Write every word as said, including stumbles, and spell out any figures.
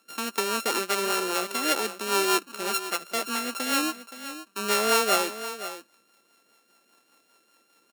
key things that you're going to want to look at would be gross profit margin. Know, like,